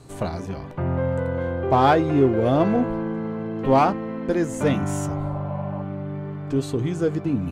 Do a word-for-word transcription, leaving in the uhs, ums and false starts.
frase, ó. Pai, eu amo tua presença. Teu sorriso é vida em mim.